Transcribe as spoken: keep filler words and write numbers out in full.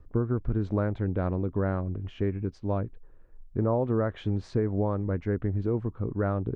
Berger put his lantern down on the ground and shaded its light in all directions save one by draping his overcoat round it.